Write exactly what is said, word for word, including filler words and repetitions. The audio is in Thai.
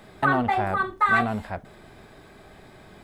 แน่นอนครับแน่นอนครับ